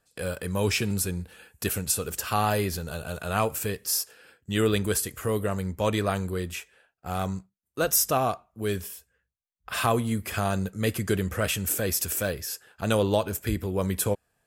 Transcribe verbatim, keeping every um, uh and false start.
uh, emotions and different sort of ties and, and, and outfits, neurolinguistic programming, body language. Um, let's start with how you can make a good impression face to face. I know a lot of people, when we talk